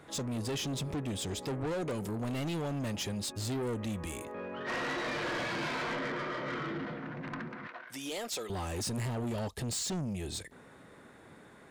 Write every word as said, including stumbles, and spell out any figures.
of musicians and producers the world over when anyone mentions zero D B. The answer lies in how we all consume music.